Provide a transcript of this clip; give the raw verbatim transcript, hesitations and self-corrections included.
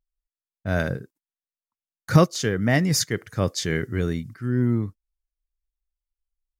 uh, culture, manuscript culture, really grew